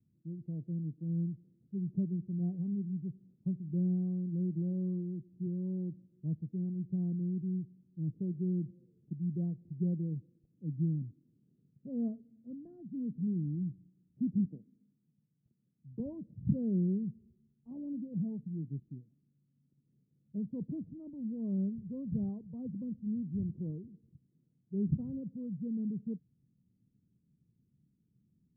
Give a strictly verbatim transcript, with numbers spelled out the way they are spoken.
What we call family friends. Still recovering from that. How many of you just hunkered down, laid low, chilled, lots of family time maybe? And it's so good to be back together again. Hey, uh, imagine with me two people. Both say, I want to get healthier this year. And so person number one goes out, buys a bunch of new gym clothes. They sign up for a gym membership.